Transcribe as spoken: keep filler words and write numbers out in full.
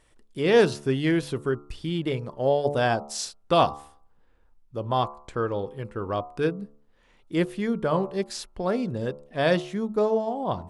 is the use of repeating all that stuff, the Mock Turtle interrupted, if you don't explain it as you go on.